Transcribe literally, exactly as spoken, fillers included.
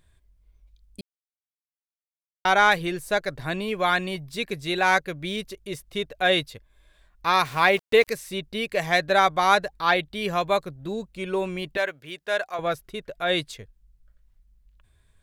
ई बंजारा हिल्सक धनी वाणिज्यिक जिलाक बीच स्थित अछि आ हाइटेक सिटीक हैदराबाद आइटी हबक दू किलोमीटर भीतर अवस्थित अछि।